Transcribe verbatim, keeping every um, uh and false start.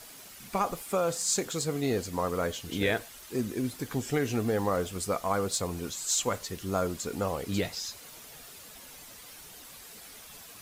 about the first six or seven years of my relationship. Yeah. It, it was the conclusion of me and Rose was that I was someone that sweated loads at night. Yes.